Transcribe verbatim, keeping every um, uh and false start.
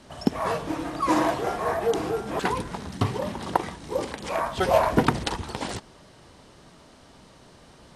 Search.